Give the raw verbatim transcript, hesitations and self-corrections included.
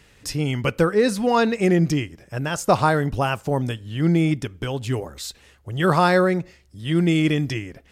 team, but there is one in Indeed, and that's the hiring platform that you need to build yours. When you're hiring, you need Indeed.